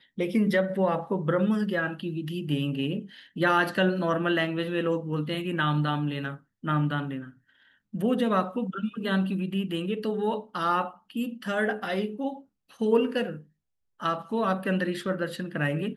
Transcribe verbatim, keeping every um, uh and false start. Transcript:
लेकिन जब वो आपको ब्रह्म ज्ञान की विधि देंगे, या आजकल नॉर्मल लैंग्वेज में लोग बोलते हैं कि नाम दाम लेना, नामदान लेना, वो जब आपको ब्रह्म ज्ञान की विधि देंगे तो वो आपकी थर्ड आई को खोलकर आपको आपके अंदर ईश्वर दर्शन कराएंगे।